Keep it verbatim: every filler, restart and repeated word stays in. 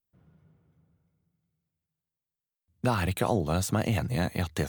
Det er ikke alle som er enige i at det